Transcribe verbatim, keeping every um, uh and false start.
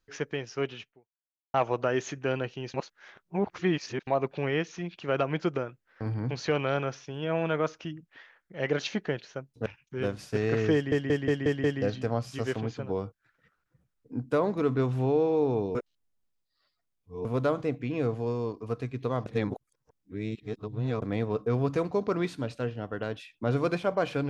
que você pensou de tipo, ah, vou dar esse dano aqui em cima. O Chris, tomado com esse, que vai dar muito dano. Uhum. Funcionando assim é um negócio que é gratificante, sabe? Deve Você fica ser. feliz, ele, ele, ele, ele, ele Deve ter de, uma de ver sensação muito funcionando. boa. Então, Grub, eu vou. Eu vou dar um tempinho, eu vou, eu vou ter que tomar tempo. E eu também, eu vou, eu vou ter um compromisso mais tarde, na verdade. Mas eu vou deixar baixando